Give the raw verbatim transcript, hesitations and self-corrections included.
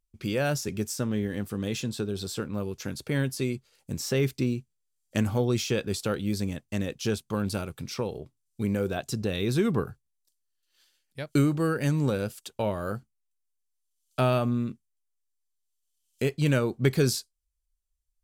P S, it gets some of your information. So there's a certain level of transparency and safety, and holy shit, they start using it and it just burns out of control. We know that today is Uber. Yep. Uber and Lyft are, um, it, you know, because